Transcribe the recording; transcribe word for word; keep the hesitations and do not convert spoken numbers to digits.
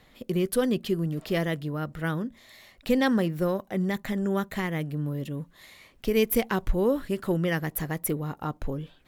Iretwo nĩ kĩgunyũ kĩa rangi wa brown, kĩna maitho na kanua ka rangi mwerũ. Kĩrĩte apple, gĩkaumĩra gatagatĩ wa apple.